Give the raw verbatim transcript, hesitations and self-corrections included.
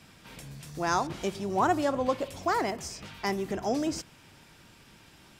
Well, if you want to be able to look at planets and you can only